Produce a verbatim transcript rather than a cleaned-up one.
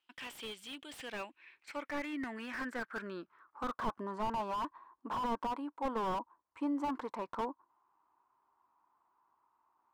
माखासे जि बोसोराव सरकारि नङि हान्जाफोरनि हरखाब नुजानाया भारतारि पल'आव फिन जांख्रिथायखौ